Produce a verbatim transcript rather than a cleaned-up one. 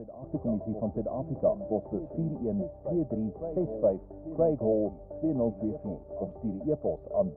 Suid-Afrika-Kommissie van Suid-Afrika, posbus vier een twee drie ses vyf, Craig Hall twee nul twee vier, of stuur 'n e-pos aan